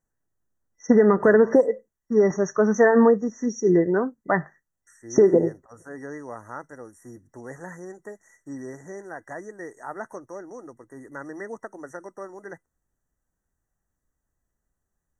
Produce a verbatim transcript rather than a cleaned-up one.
Sí, yo me acuerdo que sí, esas cosas eran muy difíciles, ¿no? Bueno, Sí, y sigue. entonces yo digo, ajá, pero si tú ves la gente y ves en la calle, le hablas con todo el mundo, porque a mí me gusta conversar con todo el mundo y les